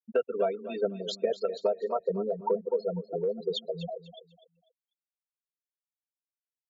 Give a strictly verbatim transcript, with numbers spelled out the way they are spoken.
de trobar indis amb mosquers els va tema tenir en compte els antecedents espanyols.